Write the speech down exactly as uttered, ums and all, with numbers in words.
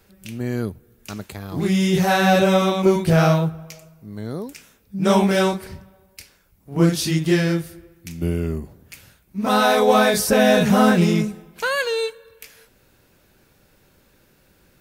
Moo. I'm a cow. We had a moo cow. Moo? No milk would she give. Moo. My wife said, honey,